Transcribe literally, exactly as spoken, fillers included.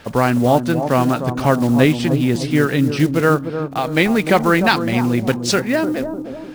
Brian Walton from the Cardinal Nation. He is here in Jupiter, uh, mainly covering, not mainly, but yeah,